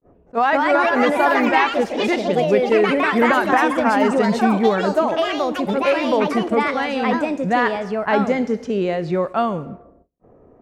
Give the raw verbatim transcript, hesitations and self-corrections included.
So I grew up in the Southern Baptist tradition, which is you're not baptized until you are an adult. Able to proclaim that identity as your own.